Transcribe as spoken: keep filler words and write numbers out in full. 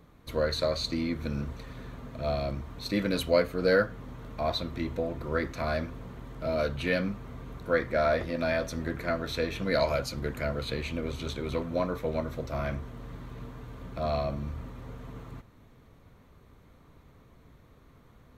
That's where I saw Steve, and um, Steve and his wife were there. Awesome people, great time. Uh, Jim, great guy. He and I had some good conversation. We all had some good conversation. It was just, it was a wonderful, wonderful time. Um,